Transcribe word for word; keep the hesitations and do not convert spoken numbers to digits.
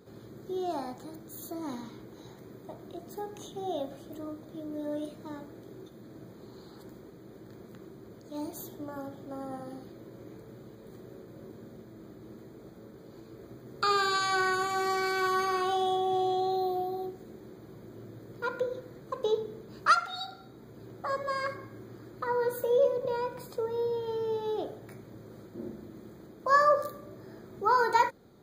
Yeah, that's sad. But it's okay if you don't be really happy. Yes, Mama.